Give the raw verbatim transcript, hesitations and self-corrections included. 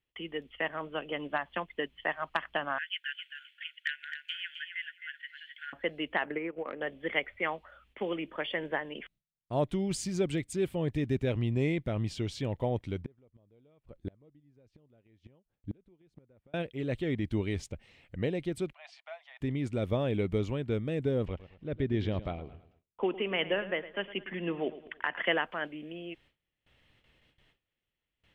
de différentes organisations puis de différents partenaires. En fait, d'établir notre direction pour les prochaines années. En tout, six objectifs ont été déterminés. Parmi ceux-ci, on compte le développement de l'offre, la mobilisation de la région, le tourisme d'affaires et l'accueil des touristes. Mais l'inquiétude principale qui a été mise de l'avant est le besoin de main-d'œuvre. La P D G en parle. Côté main-d'œuvre, ben ça, c'est plus nouveau. Après la pandémie,